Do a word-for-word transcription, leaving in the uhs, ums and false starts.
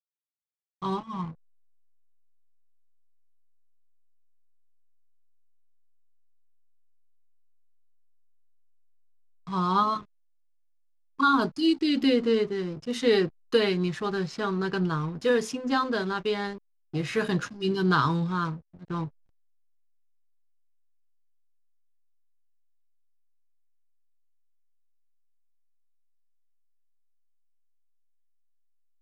哦，哦，啊，对对对对对，就是对你说的像那个馕，就是新疆的那边也是很出名的馕哈，那种